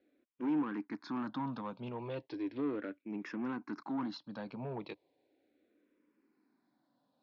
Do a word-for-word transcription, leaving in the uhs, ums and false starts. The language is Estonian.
Võimalik, et sulle tunduvad minu meetodid võõrad ning sa mäletad koolist midagi muud ja